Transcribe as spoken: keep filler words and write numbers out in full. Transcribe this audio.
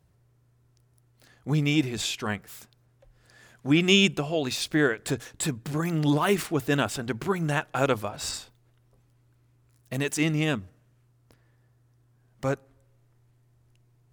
We need His strength. We need the Holy Spirit to, to bring life within us and to bring that out of us. And it's in Him. But